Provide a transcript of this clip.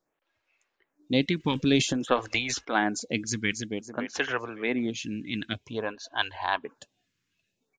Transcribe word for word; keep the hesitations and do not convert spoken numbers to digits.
Native populations of these plants exhibit considerable variation in appearance and habit.